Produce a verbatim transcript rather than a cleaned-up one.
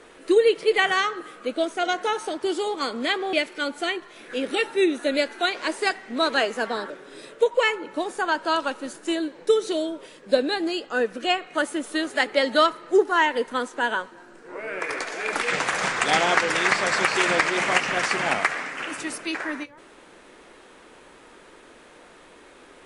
Tous les cris d'alarme, les conservateurs sont toujours en amont des F trente-cinq et refusent de mettre fin à cette mauvaise aventure. Pourquoi les conservateurs refusent-ils toujours de mener un vrai processus d'appel d'offres ouvert et transparent? Mister Speaker, the